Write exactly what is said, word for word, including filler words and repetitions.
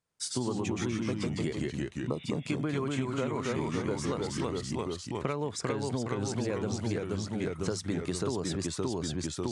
Словом, чужие ботинки. Ботинки были очень хорошие, югославские. Фролов скользнул взглядом, взглядом, взглядом, со спинки стула, свистула, свистула.